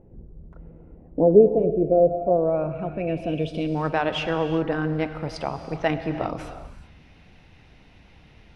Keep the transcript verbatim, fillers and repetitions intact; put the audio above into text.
Well, we thank you both for uh, helping us understand more about it. Cheryl Wu Dunn, Nick Kristof, we thank you both.